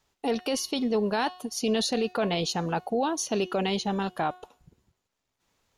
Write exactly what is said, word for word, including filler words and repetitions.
El que és fill d'un gat, si no se li coneix amb la cua, se li coneix amb el cap.